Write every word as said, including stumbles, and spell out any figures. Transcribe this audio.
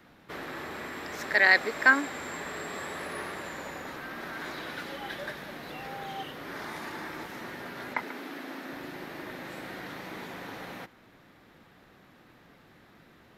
с крабиком.